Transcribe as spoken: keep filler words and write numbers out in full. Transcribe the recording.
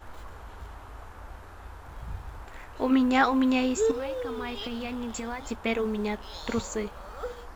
у меня у меня есть майка майка я не дела теперь у меня трусы